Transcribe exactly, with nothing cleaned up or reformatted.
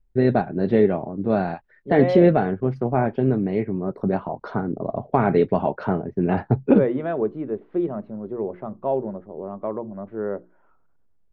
T V 版的这种，对，但是 T V 因为版说实话真的没什么特别好看的了，画的也不好看了，现在。对，因为我记得非常清楚，就是我上高中的时候，我上高中可能是